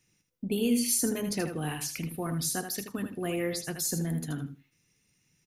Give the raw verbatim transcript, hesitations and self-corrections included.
These cementoblasts can form subsequent layers of cementum.